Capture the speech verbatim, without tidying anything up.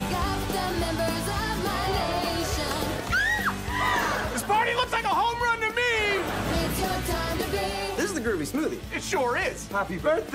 This party looks like a home run to me! It's your time to be. This is the Groovy Smoothie. It sure is. Happy birthday.